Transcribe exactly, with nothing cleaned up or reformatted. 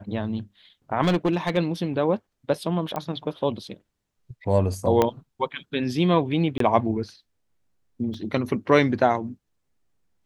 يعني عملوا كل حاجه الموسم دوت، بس هم مش احسن سكواد خالص يعني. خالص هو طبعا. هو كان بنزيما وفيني بيلعبوا بس، مش- كانوا في البرايم بتاعهم.